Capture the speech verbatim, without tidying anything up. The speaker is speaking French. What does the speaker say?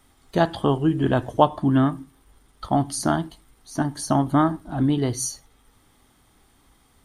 quatre rue de la Croix Poulain, trente-cinq, cinq cent vingt à Mélèce